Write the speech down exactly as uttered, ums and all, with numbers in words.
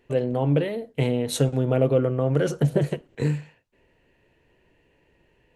del nombre. Eh, soy muy malo con los nombres.